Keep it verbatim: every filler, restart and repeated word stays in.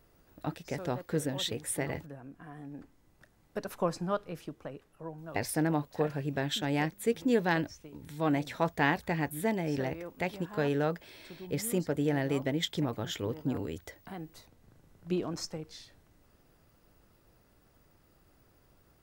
akiket a közönség szeret. Persze nem akkor, ha hibásan játszik, nyilván van egy határ, tehát zeneileg, technikailag és színpadi jelenlétben is kimagaslót nyújt.